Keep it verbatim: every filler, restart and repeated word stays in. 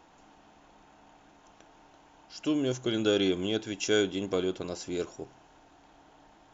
что у меня в календаре мне отвечают день полета на сверху